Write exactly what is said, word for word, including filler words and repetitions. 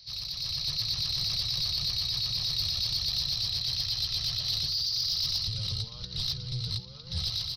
See how the water is doing in the boiler?